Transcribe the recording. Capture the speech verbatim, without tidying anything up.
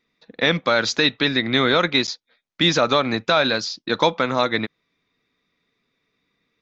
Empire State Building New Yorgis, Pisa torn Itaalias ja Kopenhaageni